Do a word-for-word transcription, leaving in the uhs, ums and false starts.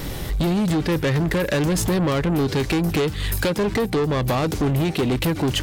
यही जूते पहनकर एल्विस ने मार्टिन लूथर किंग के कत्ल के दो माह बाद उन्हीं के लिखे कुछ